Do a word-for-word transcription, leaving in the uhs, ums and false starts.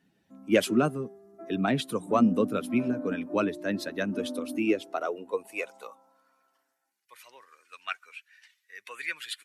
Y a su lado, el maestro Juan Dotras Vila, con el cual está ensayando estos días para un concierto. Por favor, don Marcos, eh, podríamos escuchar.